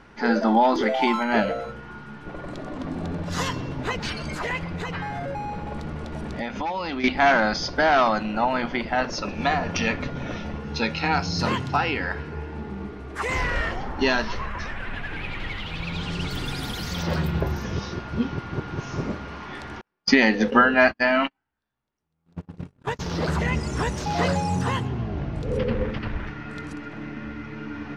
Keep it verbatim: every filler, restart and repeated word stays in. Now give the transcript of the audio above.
Because the walls are caving in. If only we had a spell, and only if we had some magic to cast some fire. Yeah. So yeah, just burn that down.